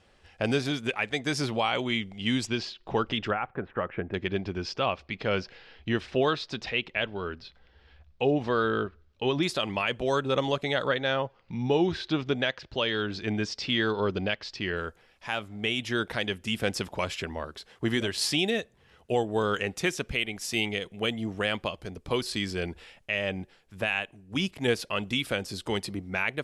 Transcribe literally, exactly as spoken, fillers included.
And this is, I think this is why we use this quirky draft construction to get into this stuff, because you're forced to take Edwards over, or at least on my board that I'm looking at right now, most of the next players in this tier or the next tier have major kind of defensive question marks. We've either seen it or we're anticipating seeing it when you ramp up in the postseason, and that weakness on defense is going to be magnified